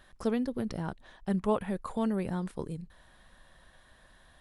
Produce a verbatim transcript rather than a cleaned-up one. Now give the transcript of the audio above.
Clorinda went out and brought her cornery armful in.